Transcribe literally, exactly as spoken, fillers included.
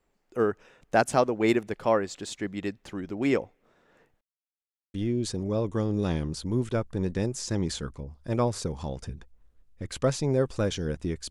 or that's how the weight of the car is distributed through the wheel. Ewes and well-grown lambs moved up in a dense semicircle and also halted, expressing their pleasure at the expense